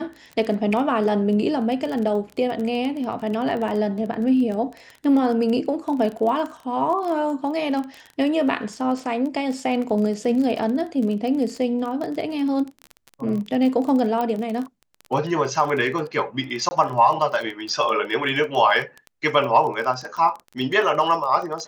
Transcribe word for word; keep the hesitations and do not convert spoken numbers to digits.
để cần phải nói vài lần. Mình nghĩ là mấy cái lần đầu tiên bạn nghe thì họ phải nói lại vài lần thì bạn mới hiểu. Nhưng mà mình nghĩ cũng không phải quá là khó khó nghe đâu. Nếu như bạn so sánh cái accent của người Sinh, người Ấn á, thì mình thấy người Sinh nói vẫn dễ nghe hơn. Ừ, cho nên cũng không cần lo điểm này đâu. Ủa, nhưng mà sao bên đấy còn kiểu bị sốc văn hóa không ta? Tại vì mình sợ là nếu mà đi nước ngoài ấy, cái văn hóa của người ta sẽ khác. Mình biết là Đông Nam Á thì nó sẽ